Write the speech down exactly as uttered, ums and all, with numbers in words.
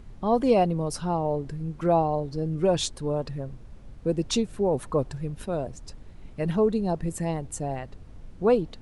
All the animals howled and growled and rushed toward him, but the chief wolf got to him first, and holding up his hand said, "Wait!